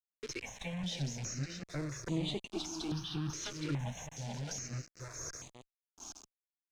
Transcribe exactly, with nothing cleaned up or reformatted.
extensions and music extensions.